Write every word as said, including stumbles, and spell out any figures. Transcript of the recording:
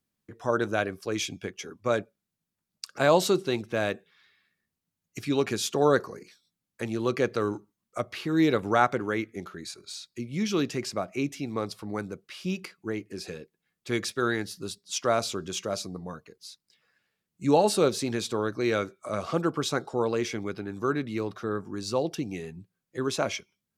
part of that inflation picture. But I also think that if you look historically and you look at the a period of rapid rate increases, it usually takes about eighteen months from when the peak rate is hit to experience the stress or distress in the markets. You also have seen historically a, a one hundred percent correlation with an inverted yield curve resulting in a recession.